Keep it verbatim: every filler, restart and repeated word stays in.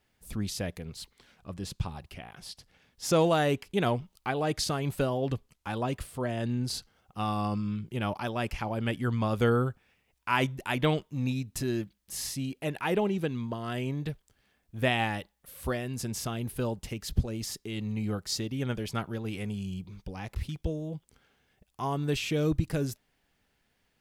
three seconds of this podcast. So, like, you know, I like Seinfeld. I like Friends. Um, you know, I like How I Met Your Mother. I I don't need to see, and I don't even mind that Friends and Seinfeld takes place in New York City and that there's not really any black people on the show, because